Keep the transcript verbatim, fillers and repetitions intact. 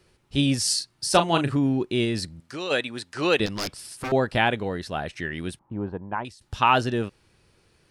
He's someone who is good. He was good in like four categories last year. He was he was a nice, positive